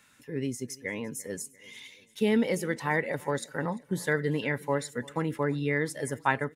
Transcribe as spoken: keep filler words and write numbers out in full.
through these experiences. Kim is a retired Air Force colonel who served in the Air Force for twenty-four years as a fighter